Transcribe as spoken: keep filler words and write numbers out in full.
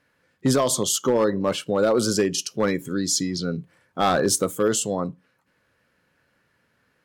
He's also scoring much more. That was his age twenty-three season, uh, is the first one.